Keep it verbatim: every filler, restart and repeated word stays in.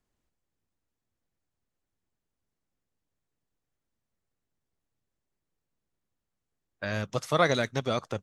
أه بتفرج على اجنبي اكتر.